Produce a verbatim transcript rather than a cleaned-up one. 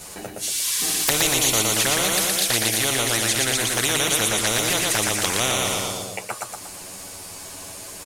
Edinson Chávez se inició en las divisiones inferiores de la Academia Campo Rojo.